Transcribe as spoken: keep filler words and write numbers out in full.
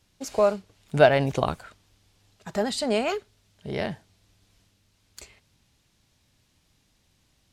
Skôr. Verejný tlak. A ten ešte nie je? Je.